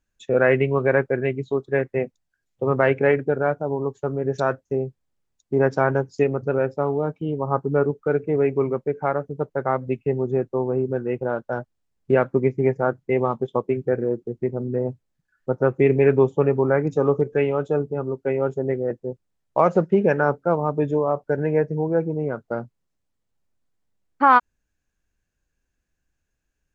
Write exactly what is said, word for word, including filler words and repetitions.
Riding वगैरह करने की सोच रहे थे, तो मैं बाइक राइड कर रहा था, वो लोग सब मेरे साथ थे। फिर अचानक से मतलब ऐसा हुआ कि वहां पे मैं रुक करके वही गोलगप्पे खा रहा था, तब तक आप दिखे मुझे, तो वही मैं देख रहा था कि आप तो किसी के साथ थे वहां पे शॉपिंग कर रहे थे। फिर हमने मतलब फिर मेरे दोस्तों ने बोला कि चलो फिर कहीं और चलते हैं, हम लोग कहीं और चले गए थे। और सब ठीक है ना आपका? वहां पे जो आप करने गए थे हो गया कि नहीं आपका? हाँ।